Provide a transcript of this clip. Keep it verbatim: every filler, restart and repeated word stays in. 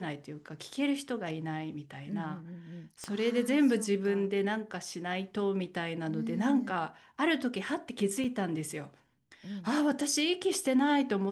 ないというか聞ける人がいないみたいな、うんうんうん、それで全部自分でなんかしないとみたいなので、なんかある時はって気づいたんですよ。うん、ああ私息してないと思